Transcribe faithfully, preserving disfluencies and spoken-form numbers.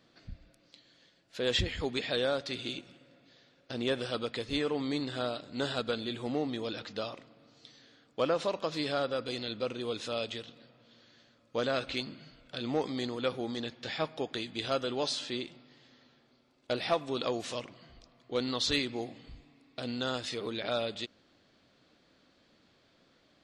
فيشح بحياته أن يذهب كثير منها نهبا للهموم والأكدار. ولا فرق في هذا بين البر والفاجر، ولكن المؤمن له من التحقق بهذا الوصف الحظ الأوفر والنصيب النافع العاجل.